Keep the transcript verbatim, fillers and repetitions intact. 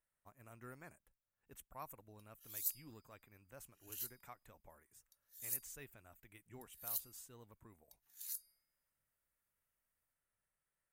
in under a minute. It's profitable enough to make you look like an investment wizard at cocktail parties, and it's safe enough to get your spouse's seal of approval.